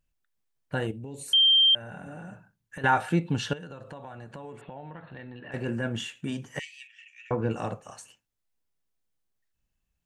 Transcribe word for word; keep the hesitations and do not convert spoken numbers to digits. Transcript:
طيب بص، آه العفريت مش هيقدر طبعا يطول في عمرك، لأن الأجل ده مش بإيد أي من وجه الأرض أصلا.